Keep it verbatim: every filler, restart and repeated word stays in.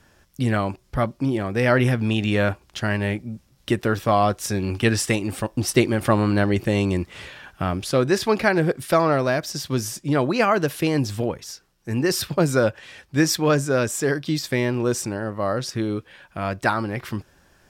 you know, prob- you know, they already have media trying to get their thoughts and get a statement from, statement from them and everything. And um, so this one kind of fell in our laps. This was, you know, we are the fans' voice. And this was a this was a Syracuse fan listener of ours who, uh, Dominic from